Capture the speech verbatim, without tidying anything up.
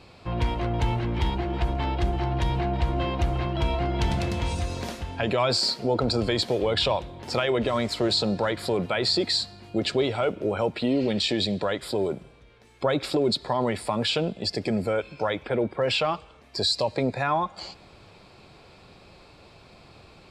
Hey guys, welcome to the V-Sport Workshop. Today we're going through some brake fluid basics, which we hope will help you when choosing brake fluid. Brake fluid's primary function is to convert brake pedal pressure to stopping power